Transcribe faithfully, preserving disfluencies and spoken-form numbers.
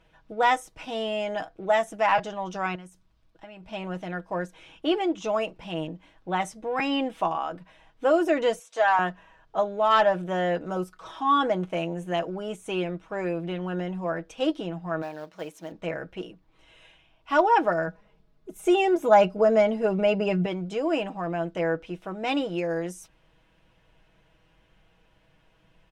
less pain, less vaginal dryness, I mean pain with intercourse, even joint pain, less brain fog. Those are just uh, a lot of the most common things that we see improved in women who are taking hormone replacement therapy. However, it seems like women who maybe have been doing hormone therapy for many years